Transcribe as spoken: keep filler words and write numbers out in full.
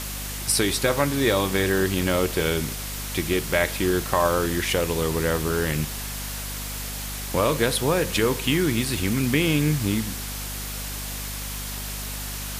So you step onto the elevator, you know, to to get back to your car or your shuttle or whatever, and well, guess what? Joe Q, he's a human being. He